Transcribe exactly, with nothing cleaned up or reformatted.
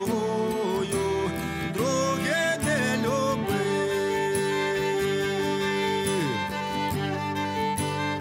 друге не любив.